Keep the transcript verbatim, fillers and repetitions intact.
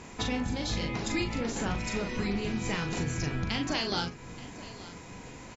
Transmission. Treat yourself to a premium sound system. Anti-lock.